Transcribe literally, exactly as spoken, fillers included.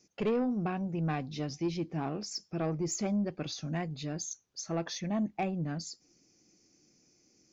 Crea un banc d'imatges digitals per al disseny de personatges seleccionant eines